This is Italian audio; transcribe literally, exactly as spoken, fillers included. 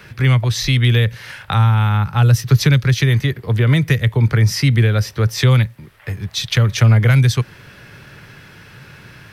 prima possibile a, alla situazione precedente. Ovviamente è comprensibile la situazione, c'è, c'è una grande so-